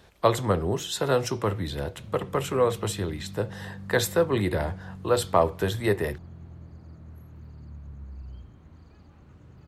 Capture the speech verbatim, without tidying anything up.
Els menús seran supervisats per personal especialista que establirà les pautes dietètiques.